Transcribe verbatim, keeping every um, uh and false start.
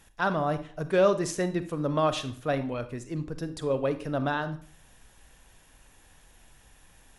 Am I, a girl descended from the Martian flame workers, impotent to awaken a man?